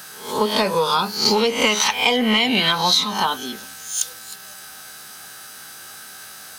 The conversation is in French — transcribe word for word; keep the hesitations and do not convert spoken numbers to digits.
Protagoras pourrait être elle-même une invention tardive.